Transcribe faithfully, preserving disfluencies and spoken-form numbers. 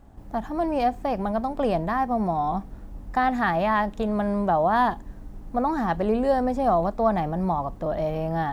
แต่ถ้ามันมีเอฟเฟกต์มันก็ต้องเปลี่ยนได้ป่ะหมอการหายากินมันแบบว่ามันต้องหาไปเรื่อยๆไม่ใช่หรอว่าตัวไหนมันเหมาะกับตัวเองอะ